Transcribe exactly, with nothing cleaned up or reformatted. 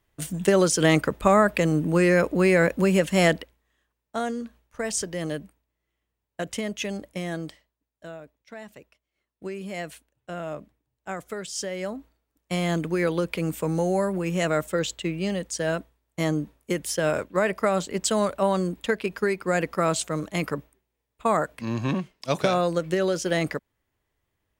Villas at Anchor Park, and we're, we are we have had unprecedented attention and uh, traffic. We have uh, our first sale, and we are looking for more. We have our first two units up, and it's uh, right across. It's on, on Turkey Creek, right across from Anchor Park. Mm-hmm. Okay. Called the Villas at Anchor.